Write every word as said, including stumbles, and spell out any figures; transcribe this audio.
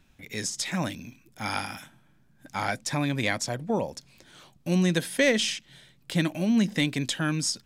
is telling, uh, uh, telling of the outside world. Only the fish can only think in terms